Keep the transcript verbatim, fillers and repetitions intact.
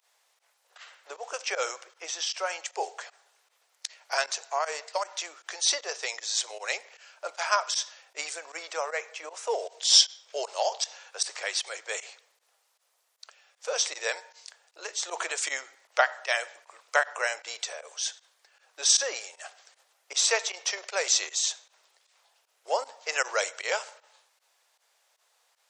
The book of Job is a strange book, and I'd like to consider things this morning and perhaps even redirect your thoughts, or not, as the case may be. Firstly then, let's look at a few back down, background details. The scene is set in two places, one in Arabia